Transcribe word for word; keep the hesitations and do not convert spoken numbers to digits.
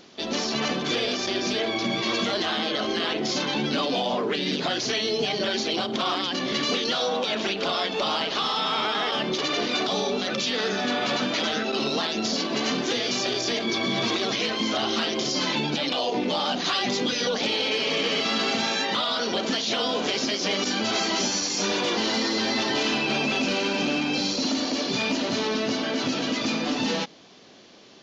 This is it, the night of nights. No more rehearsing and nursing apart. We know every card by heart. Overture, curtain lights. This is it, we'll hit the heights. And oh, what heights we'll hit. On with the show, this is it.